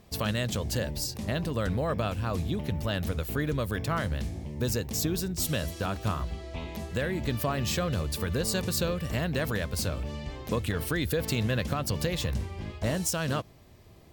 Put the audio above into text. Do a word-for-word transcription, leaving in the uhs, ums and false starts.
financial tips, and to learn more about how you can plan for the freedom of retirement, visit susan smith dot com. There you can find show notes for this episode and every episode. Book your free fifteen minute consultation and sign up